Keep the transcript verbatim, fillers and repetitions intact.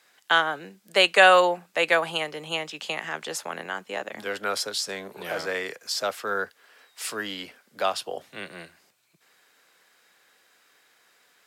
Um, they go they go hand in hand. You can't have just one and not the other. There's no such thing yeah. as a suffer-free gospel. Mm-mm.